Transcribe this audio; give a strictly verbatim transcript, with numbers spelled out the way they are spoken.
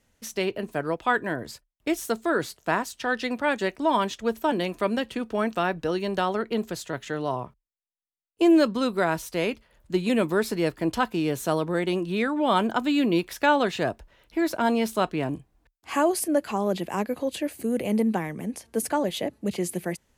state and federal partners. It's the first fast-charging project launched with funding from the two point five billion dollars infrastructure law. In the Bluegrass State, the University of Kentucky is celebrating year one of a unique scholarship. Here's Anya Slepian. Housed in the College of Agriculture, Food, and Environment, the scholarship, which is the first